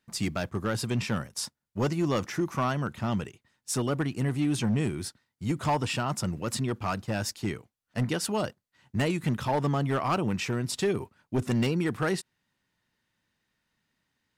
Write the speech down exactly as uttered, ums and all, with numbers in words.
To you by Progressive Insurance. Whether you love true crime or comedy, celebrity interviews or news, you call the shots on what's in your podcast queue. And guess what? Now you can call them on your auto insurance too with the Name Your Price.